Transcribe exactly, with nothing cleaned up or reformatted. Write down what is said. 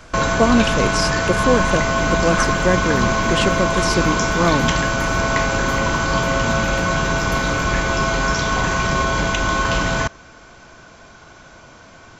Boniface, the fourth after the Blessed Gregory, Bishop of the city of Rome.